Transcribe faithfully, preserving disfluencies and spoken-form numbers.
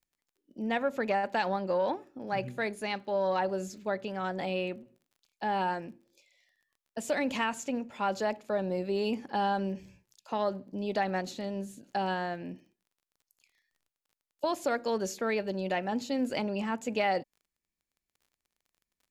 never forget that one goal. Like, mm-hmm. for example, I was working on a um, a certain casting project for a movie um, called New Dimensions. Um, Full Circle, the story of the New Dimensions, and we had to get